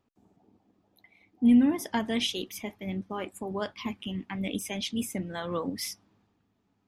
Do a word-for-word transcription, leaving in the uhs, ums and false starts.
Numerous other shapes have been employed for word packing under essentially similar roles.